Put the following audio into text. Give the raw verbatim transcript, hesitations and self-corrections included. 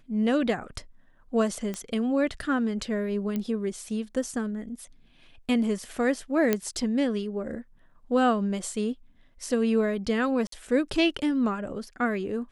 no doubt, was his inward commentary when he received the summons, and his first words to Milly were, "Well, missy, so you are down with fruitcake and models, are you?"